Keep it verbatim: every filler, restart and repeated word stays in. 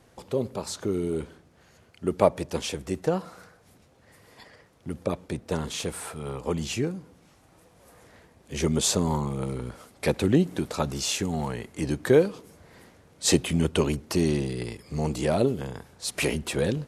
Importante parce que le pape est un chef d'État, le pape est un chef religieux. Je me sens euh, catholique de tradition et, et de cœur. C'est une autorité mondiale, spirituelle.